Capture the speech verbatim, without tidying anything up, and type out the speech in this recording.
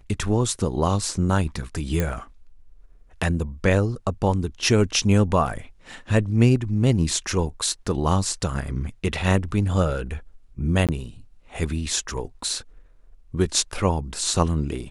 It was the last night of the year, and the bell upon the church nearby had made many strokes the last time it had been heard, many heavy strokes, which throbbed sullenly